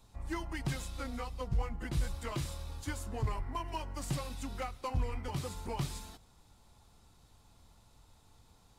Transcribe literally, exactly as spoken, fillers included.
You'll be just another one bit the dust. Just one of my mother's sons who got thrown under the bus.